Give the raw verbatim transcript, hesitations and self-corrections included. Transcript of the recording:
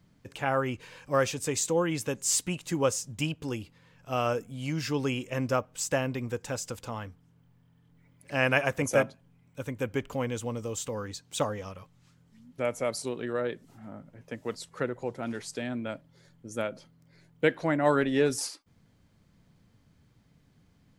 that carry, or I should say stories that speak to us deeply, uh, usually end up standing the test of time. And I, I think That's that ab- I think that Bitcoin is one of those stories. Sorry, Otto. That's absolutely right. Uh, I think what's critical to understand that is that Bitcoin already is